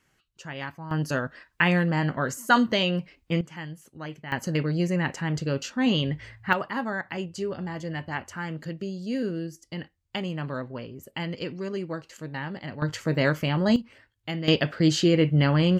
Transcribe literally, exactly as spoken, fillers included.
triathlons or Ironman or something intense like that. So they were using that time to go train. However, I do imagine that that time could be used in any number of ways. And it really worked for them and it worked for their family. And they appreciated knowing